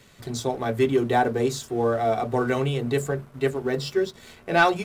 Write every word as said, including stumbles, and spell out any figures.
consult my video database for uh, a Bordoni and different different registers, and I'll